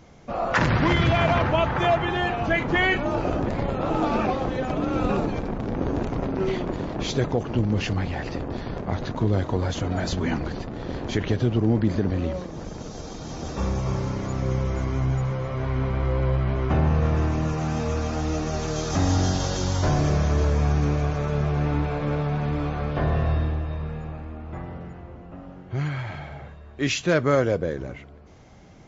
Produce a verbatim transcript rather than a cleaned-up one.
Kuyulara patlayabilir. Çekin. İşte korktuğum başıma geldi. Artık kolay kolay sönmez bu yangın. Şirkete durumu bildirmeliyim. İşte böyle beyler.